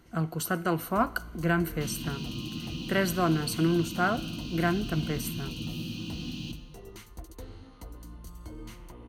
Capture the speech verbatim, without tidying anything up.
Al costat del foc, gran festa. Tres dones en un hostal, gran tempesta.